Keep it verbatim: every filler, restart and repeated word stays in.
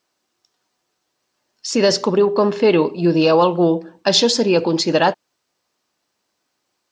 Si descobriu com fer-ho i ho dieu a algú, això seria considerat